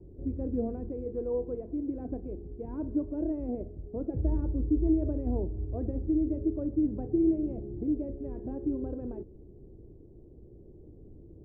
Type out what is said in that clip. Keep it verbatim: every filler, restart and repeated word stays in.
Speaker भी होना चाहिए जो लोगों को यकीन दिला सके कि आप जो कर रहे हैं हो सकता है आप उसी के लिए बने हो और डेस्टिनी जैसी कोई चीज बची ही नहीं है। बिल गेट्स ने अठारह की उम्र में